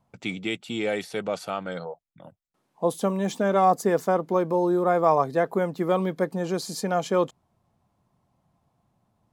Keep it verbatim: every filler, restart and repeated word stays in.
tých detí aj seba samého. No. Hosťom dnešnej relácie Fairplay bol Juraj Valach. Ďakujem ti veľmi pekne, že si si našiel